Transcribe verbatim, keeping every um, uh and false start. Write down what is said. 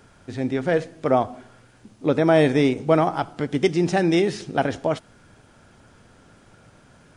Sentir ofès, però el tema és dir, bueno, a petits incendis la resposta